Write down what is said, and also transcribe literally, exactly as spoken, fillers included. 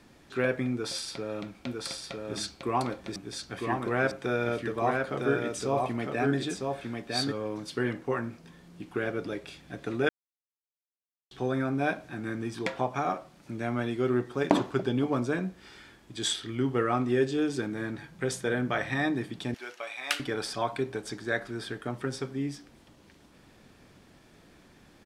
Grabbing this um, this uh, this grommet, this, this if grommet, you grab the, the valve cover the, itself, the you might damage it. Itself, you might damage. So it's very important you grab it like at the lip, pulling on that, and then these will pop out. And then when you go to replace, to put the new ones in, you just lube around the edges and then press that in by hand. If you can't do it by hand, get a socket that's exactly the circumference of these.